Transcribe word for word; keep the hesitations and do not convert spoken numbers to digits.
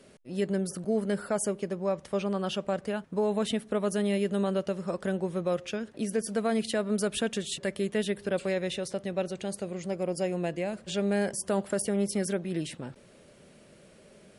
Jednym z głównych haseł, kiedy była tworzona nasza partia, było właśnie wprowadzenie jednomandatowych okręgów wyborczych i zdecydowanie chciałabym zaprzeczyć takiej tezie, która pojawia się ostatnio bardzo często w różnego rodzaju mediach, że my z tą kwestią nic nie zrobiliśmy.